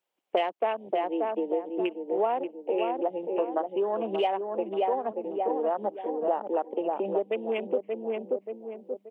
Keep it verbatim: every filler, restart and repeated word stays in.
Tratan de, de desvirtuar eh, las informaciones y a las personas que ciudadanos la, la prensa independiente, independiente, independiente.